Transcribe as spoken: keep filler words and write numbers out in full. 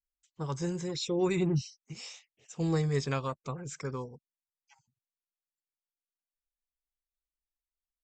なんか全然醤油にそんなイメージなかったんですけど、